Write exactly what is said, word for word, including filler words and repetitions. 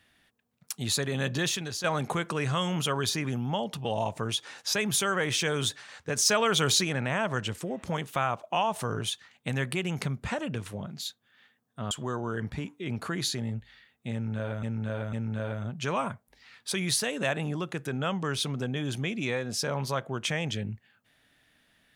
You said, in addition to selling quickly, homes are receiving multiple offers. Same survey shows that sellers are seeing an average of four point five offers, and they're getting competitive ones. Uh, where we're imp- increasing in in uh, in uh, in uh, July. So you say that, and you look at the numbers, some of the news media, and it sounds like we're changing.